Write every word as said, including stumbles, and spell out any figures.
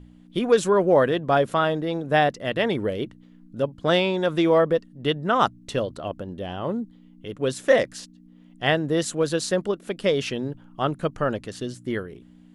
He was rewarded by finding that, at any rate, the plane of the orbit did not tilt up and down. It was fixed, and this was a simplification on Copernicus's theory.